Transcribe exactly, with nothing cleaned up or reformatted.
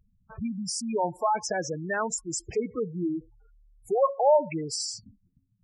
P B C on Fox has announced this pay-per-view for August